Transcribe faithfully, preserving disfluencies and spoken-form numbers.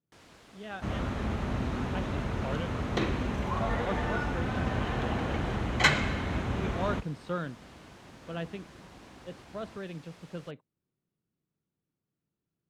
Yeah, and I think part of our frustration, we are concerned, but I think it's frustrating just because, like,